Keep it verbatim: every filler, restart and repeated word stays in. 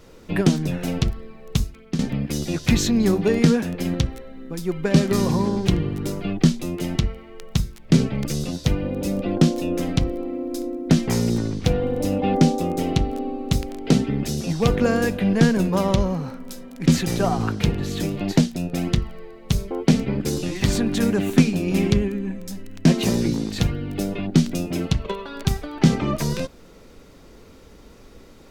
Gun. You're kissing your baby while you beg her home. You walk like an animal, it's so dark in the street. Listen to the fear at your feet.